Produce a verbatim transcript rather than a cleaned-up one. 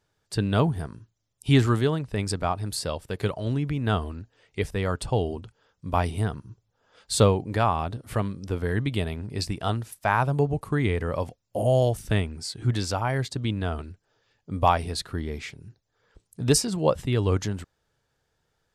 to know him. He is revealing things about himself that could only be known if they are told by him. So God, from the very beginning, is the unfathomable creator of all things who desires to be known by his creation. This is what theologians